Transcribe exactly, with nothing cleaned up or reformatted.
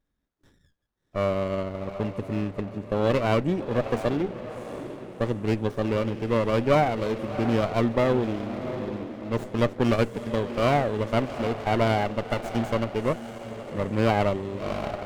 آه كنت في ال- في الطوارئ عادي، رحت اصلي، باخد بريك بصلي يعني كده، راجع لقيت الدنيا قلبة والناس كلها في كل حتة كده وبتاع، ودخلت لقيت حالة عندها بتاع تسعين سنة كده مرمية على ال